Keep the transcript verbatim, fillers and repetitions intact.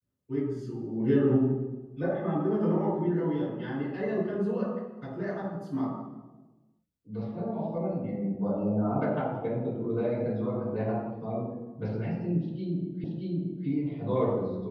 ويجز وغيرهم. لا احنا عندنا تنوع كبير قوي يعني، يعني ايا كان ذوقك هتلاقي حد تسمع له. بس انا مؤخرا يعني ب... يعني عندك حق في الكلام اللي انت بتقوله ده، ايا كان ذوقك هتلاقي حد تسمع له. بس بحس ان في في في انحدار في